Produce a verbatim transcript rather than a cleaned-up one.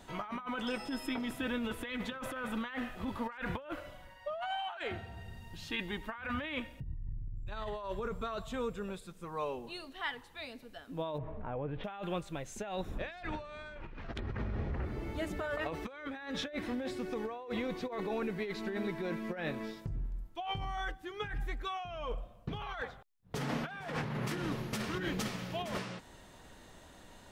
My mama lived to see me sit in the same jail cell as a man who could write a book. Oy! She'd be proud of me. Now, uh, what about children, Mister Thoreau? You've had experience with them. Well, I was a child once myself. Edward! Yes, Father? A firm handshake from Mister Thoreau. You two are going to be extremely good friends. Forward to Mexico! March! Hey! Two, three, four!